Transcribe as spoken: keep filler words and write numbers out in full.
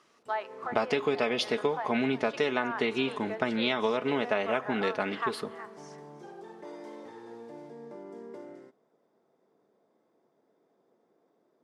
Bateko eta besteko komunitate, lantegi, konpainia, gobernu eta erakundeetan dituzu.